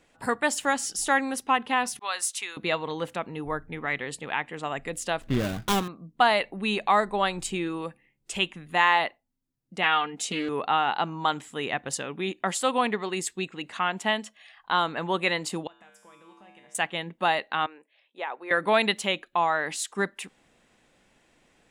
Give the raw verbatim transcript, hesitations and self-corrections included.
purpose for us starting this podcast was to be able to lift up new work, new writers, new actors, all that good stuff. Yeah. Um, but we are going to take that down to uh, a monthly episode. We are still going to release weekly content, um, and we'll get into what that's going to look like in a second. But um, yeah, we are going to take our script